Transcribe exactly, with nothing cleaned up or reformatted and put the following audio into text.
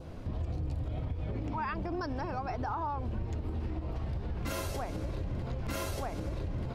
Ôi, ăn cái mình nó thì có vẻ đỡ hơn. Quẹt, quẹt.